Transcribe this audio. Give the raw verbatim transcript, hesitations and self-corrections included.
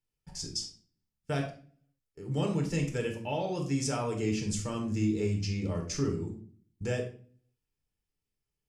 taxes. In fact, one would think that if all of these allegations from the A G are true, that